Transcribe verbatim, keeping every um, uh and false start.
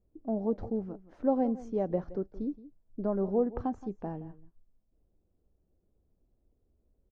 on retrouve Florencia Bertotti dans le rôle principal.